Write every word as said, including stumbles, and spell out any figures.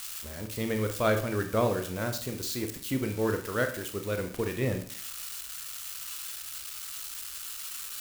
Man came in with five hundred dollars and asked him to see if the Cuban board of directors would let him put it in.